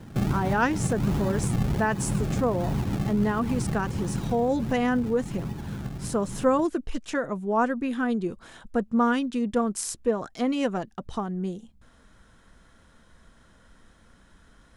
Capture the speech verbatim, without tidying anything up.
"Aye, aye," said the horse, "that's the Troll, and now he's got his whole band with him. So throw the pitcher of water behind you, but mind you don't spill any of it upon me."